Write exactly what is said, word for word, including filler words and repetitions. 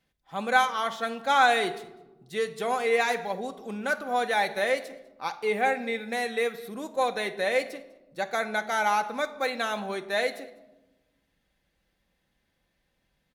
हमरा आशंका अछि जे जँ एआई बहुत उन्नत भऽ जाइत अछि आ एहन निर्णय लेब शुरू कऽ दैत अछि जकर नकारात्मक परिणाम होइत अछि